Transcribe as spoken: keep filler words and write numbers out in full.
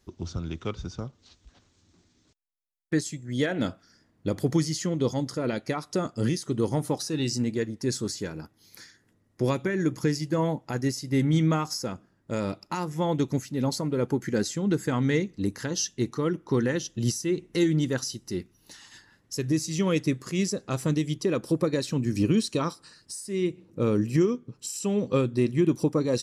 au sein de l'école, c'est ça? P S U Guyane, la proposition de rentrer à la carte risque de renforcer les inégalités sociales. Pour rappel, le président a décidé mi-mars, euh, avant de confiner l'ensemble de la population, de fermer les crèches, écoles, collèges, lycées et universités. Cette décision a été prise afin d'éviter la propagation du virus, car ces euh, lieux sont euh, des lieux de propagation